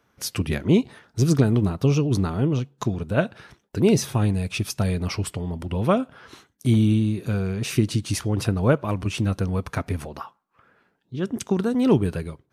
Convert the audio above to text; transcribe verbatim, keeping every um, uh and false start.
studiami, ze względu na to, że uznałem, że kurde, to nie jest fajne, jak się wstaje na szóstą na budowę i yy, świeci ci słońce na łeb albo ci na ten łeb kapie woda. Ja, kurde, nie lubię tego.